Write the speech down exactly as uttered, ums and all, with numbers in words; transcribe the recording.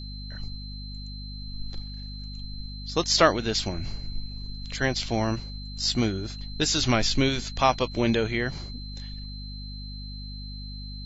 So let's start with this one. Transform, smooth. This is my smooth pop-up window here.